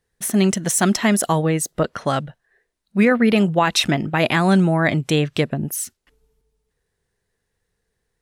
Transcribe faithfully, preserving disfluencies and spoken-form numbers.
Listening to the Sometimes Always Book Club. We are reading Watchmen by Alan Moore and Dave Gibbons.